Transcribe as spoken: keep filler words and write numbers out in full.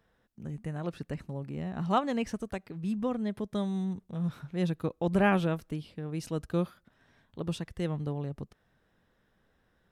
tie najlepšie technológie a hlavne nech sa to tak výborne potom, vieš, ako odráža v tých výsledkoch, lebo však tie vám dovolia potom.